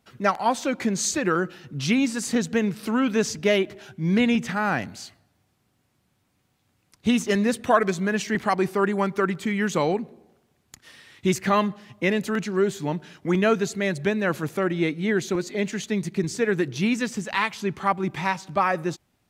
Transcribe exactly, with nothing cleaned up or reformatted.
Now also consider, Jesus has been through this gate many times. He's in this part of his ministry probably thirty-one, thirty-two years old. He's come in and through Jerusalem. We know this man's been there for thirty-eight years, so it's interesting to consider that Jesus has actually probably passed by this